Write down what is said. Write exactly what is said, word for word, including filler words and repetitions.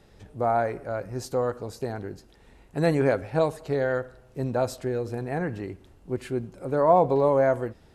by uh, historical standards. And then you have healthcare, industrials, and energy, which would, they're all below average.